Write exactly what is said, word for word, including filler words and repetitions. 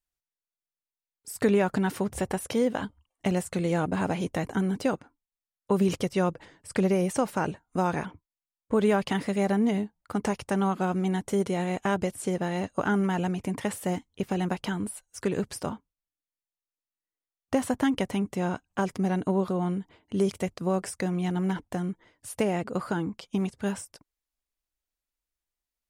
Skulle jag kunna fortsätta skriva eller skulle jag behöva hitta ett annat jobb? Och vilket jobb skulle det i så fall vara? Borde jag kanske redan nu kontakta några av mina tidigare arbetsgivare och anmäla mitt intresse ifall en vakans skulle uppstå? Dessa tankar tänkte jag allt medan oron, likt ett vågskum genom natten, steg och sjönk i mitt bröst.